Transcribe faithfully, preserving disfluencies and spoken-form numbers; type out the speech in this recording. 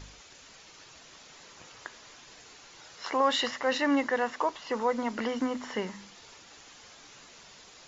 Слушай, скажи мне гороскоп сегодня, Близнецы.